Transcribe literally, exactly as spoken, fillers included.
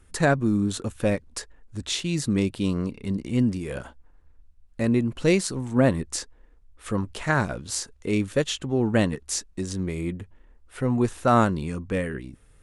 Taboos affect the cheese-making in India, and in place of rennet from calves, a vegetable rennet is made from withania berries.